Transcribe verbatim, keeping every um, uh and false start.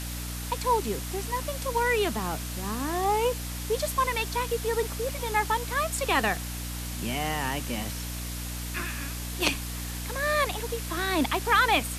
I told you, there's nothing to worry about, right? We just want to make Jackie feel included in our fun times together. Yeah, I guess. Come on, it'll be fine, I promise.